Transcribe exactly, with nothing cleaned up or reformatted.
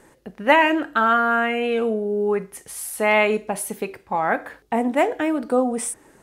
Then I would say Pacific Park, and then I would go with